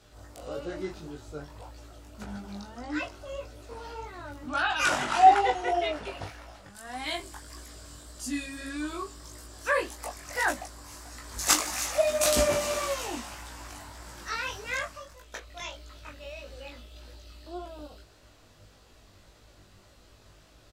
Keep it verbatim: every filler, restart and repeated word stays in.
어, 저기 주스. One, two, three, go.